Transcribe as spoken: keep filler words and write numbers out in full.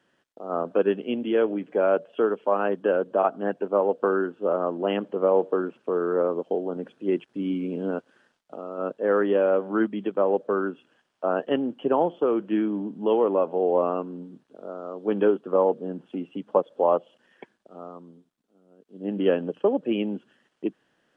Uh, but in India, we've got certified uh, .NET developers, uh, LAMP developers for uh, the whole Linux P H P uh, uh, area, Ruby developers, uh, and can also do lower-level um, uh, Windows development, C, C plus plus. Um, uh, in India and the Philippines, it's